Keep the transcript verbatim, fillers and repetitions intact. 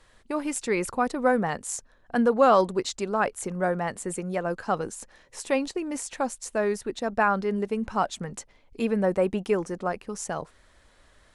Your history is quite a romance, and the world, which delights in romances in yellow covers, strangely mistrusts those which are bound in living parchment, even though they be gilded like yourself.